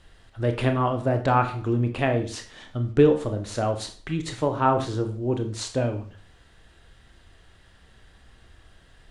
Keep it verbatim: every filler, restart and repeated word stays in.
And they came out of their dark and gloomy caves and built for themselves beautiful houses of wood and stone.